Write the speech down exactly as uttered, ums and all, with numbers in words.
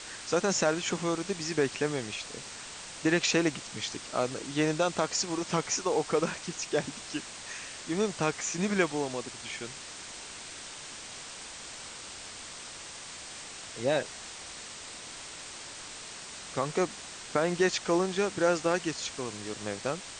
Zaten servis şoförü de bizi beklememişti. Direkt şeyle gitmiştik. Yeniden taksi vurdu. Taksi de o kadar geç geldi ki. Yemin taksini bile bulamadık düşün. Ya kanka ben geç kalınca biraz daha geç çıkalım diyorum evden.